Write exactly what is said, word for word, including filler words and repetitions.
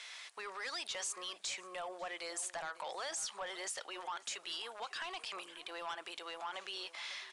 We really just need to know what it is that our goal is, what it is that we want to be. What kind of community do we want to be? Do we want to be